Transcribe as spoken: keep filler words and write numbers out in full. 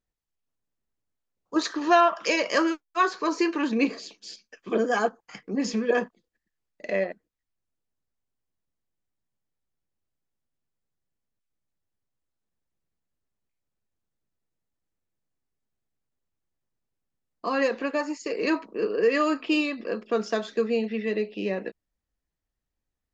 Os que vão, eu, eu acho que vão sempre os mesmos, na verdade. Mas pronto, é, olha, por acaso, isso, eu, eu aqui, pronto, sabes que eu vim viver aqui há